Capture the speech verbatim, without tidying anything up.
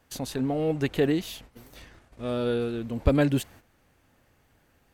essentiellement décalé. Euh, donc pas mal de